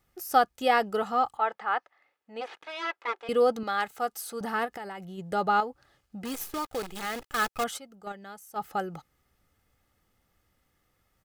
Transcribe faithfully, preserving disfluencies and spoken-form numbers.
सत्याग्रह अर्थात् निष्क्रिय प्रतिरोधमार्फत सुधारका लागि दबाउ, विश्वको ध्यान आकर्षित गर्न सफल भयो।